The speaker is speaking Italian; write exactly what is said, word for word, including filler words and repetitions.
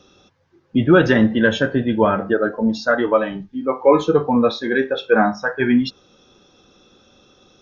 I due agenti lasciati di guardia dal commissario Valenti lo accolsero con la segreta speranza che venisse